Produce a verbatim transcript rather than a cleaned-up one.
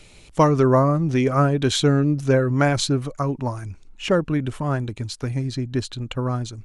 Farther on, the eye discerned their massive outline, sharply defined against the hazy, distant horizon.